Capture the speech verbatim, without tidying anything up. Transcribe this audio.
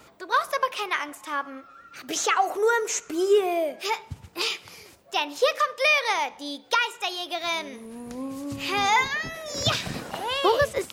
Du brauchst aber keine Angst haben. Hab ich ja auch nur im Spiel. Denn hier kommt Lyre, die Geisterjägerin. Ja. Hey. Boris ist